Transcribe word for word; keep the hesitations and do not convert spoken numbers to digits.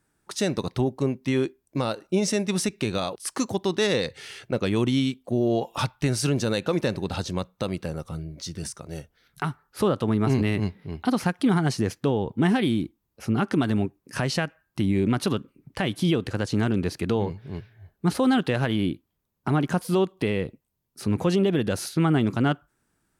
クチェーンとかトークンっていうまあ、インセンティブ設計がつくことで、なんかよりこう発展するんじゃないかみたいなところで始まったみたいな感じですかね。あ、そうだと思いますね。うんうんうん、あとさっきの話ですと、まあ、やはりそのあくまでも会社っていう、まあ、ちょっと対企業って形になるんですけど、うんうんまあ、そうなるとやはりあまり活動ってその個人レベルでは進まないのかなっ